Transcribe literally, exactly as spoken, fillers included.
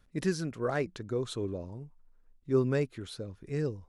It isn't right to go so long. You'll make yourself ill.